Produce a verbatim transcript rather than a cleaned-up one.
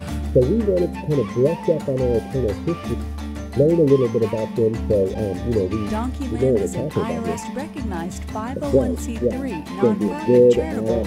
So we wanted to kind of brush up on our eternal history, learn a little bit about them. So, um, you know, we Donkey we Land is an I R S-recognized five oh one c three yeah. nonprofit charitable